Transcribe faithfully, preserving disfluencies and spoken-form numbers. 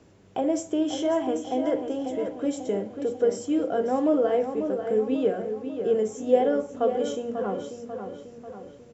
Anastasia has ended things with Christian to pursue a normal life with a career in a Seattle publishing house.